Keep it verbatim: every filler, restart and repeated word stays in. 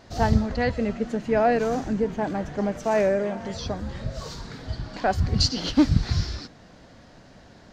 Wir zahlen im Hotel für eine Pizza vier Euro und hier zahlt man eins Komma zwei Euro und das ist schon krass günstig.